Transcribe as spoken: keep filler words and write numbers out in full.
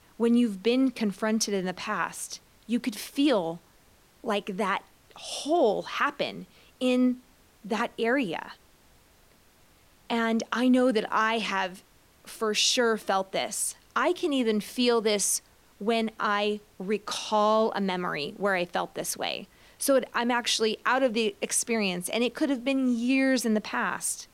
when you've been confronted in the past, you could feel like that hole happen in that area. And I know that I have for sure felt this. I can even feel this when I recall a memory where I felt this way. So it, I'm actually out of the experience, and it could have been years in the past.